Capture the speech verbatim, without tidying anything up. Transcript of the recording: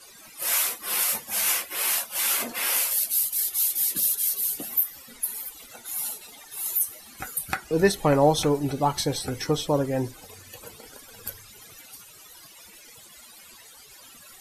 At this point also opens up access to the truss rod again.